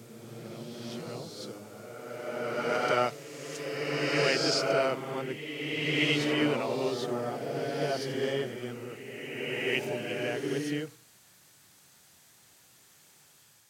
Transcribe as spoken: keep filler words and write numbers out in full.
Well, so, but, uh, anyway, just uh, wanted to meet you and all those who are on the podcast today, and again, we're grateful to be back with you.